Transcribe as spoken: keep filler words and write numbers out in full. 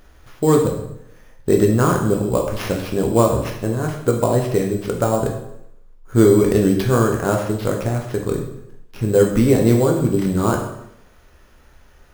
for them. They did not know what procession it was, and asked the bystanders about it, who, in return, asked them sarcastically, "Can there be anyone who does not